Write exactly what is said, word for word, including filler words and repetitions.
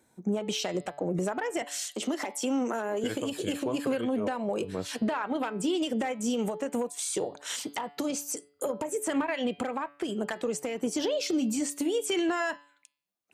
не обещали такого безобразия, значит, мы хотим э, их, их, их, их вернуть домой. Да, мы вам денег дадим, вот это вот все. А, то есть позиция моральной правоты, на которой стоят эти женщины, действительно